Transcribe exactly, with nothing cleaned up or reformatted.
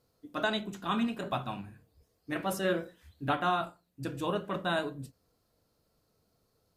पता नहीं, कुछ काम ही नहीं कर पाता हूं मैं। मेरे पास डाटा जब जरूरत पड़ता है